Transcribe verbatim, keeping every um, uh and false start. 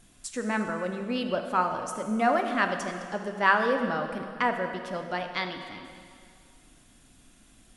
Just remember when you read what follows that no inhabitant of the Valley of Mo can ever be killed by anything.